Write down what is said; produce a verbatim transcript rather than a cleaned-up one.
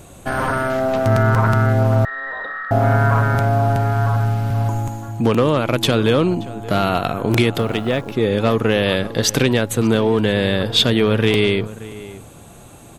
Bueno, arratsaldeon eta ongi etorriak, e, gaur estreinatzen dugun e, saio berri